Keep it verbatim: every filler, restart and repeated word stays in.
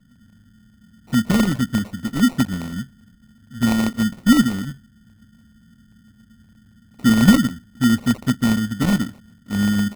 To put into the Instagram, they included Karen Huggins, who was just kicked out of the Dodgers, and